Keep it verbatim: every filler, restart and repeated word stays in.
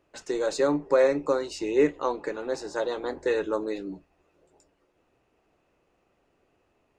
investigación pueden coincidir, aunque no necesariamente es lo mismo.